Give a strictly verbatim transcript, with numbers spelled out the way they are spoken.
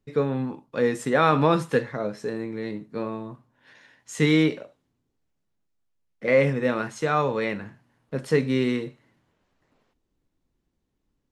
como, eh, se llama Monster House en inglés. Como, sí, es demasiado buena. Hasta que